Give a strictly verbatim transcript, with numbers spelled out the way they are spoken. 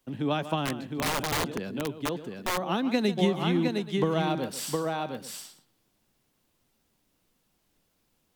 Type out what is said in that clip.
and who I find who I find in, no guilt in, or I'm going to give you Barabbas. Barabbas.